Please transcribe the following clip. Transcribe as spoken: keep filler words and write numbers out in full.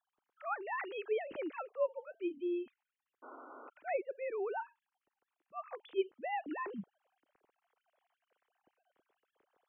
ก่อนหน้านี้ก็ยังเห็นทำตัวปกติดีใครจะไม่รู้ล่ะว่าเขาคิดแบบนั้น